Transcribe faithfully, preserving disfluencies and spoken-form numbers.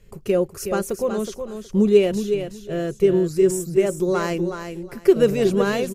que é o que se passa connosco. Mulheres, uh, temos esse deadline que cada vez mais